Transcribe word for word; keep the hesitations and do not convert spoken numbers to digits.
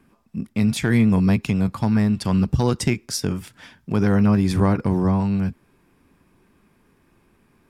entering or making a comment on the politics of whether or not he's right or wrong.